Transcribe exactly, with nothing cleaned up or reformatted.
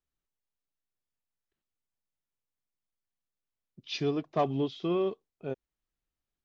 Çığlık tablosu